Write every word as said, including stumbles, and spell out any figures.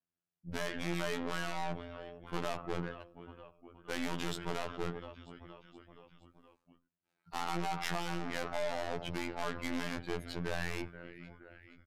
that you may well put up with it, that you'll just put up with it. I'm not trying at all to be argumentative today.